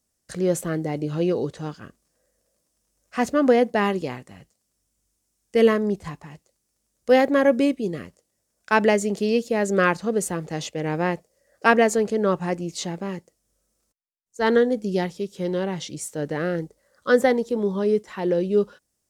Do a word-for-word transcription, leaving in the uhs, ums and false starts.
و صندلی‌های اتاقم. حتما باید برگردد. دلم می‌تپد. باید مرا ببیند. قبل از اینکه یکی از مردها به سمتش برود، قبل از آنکه ناپدید شود. زنان دیگر که کنارش ایستاده‌اند، آن زنی که موهای طلایی و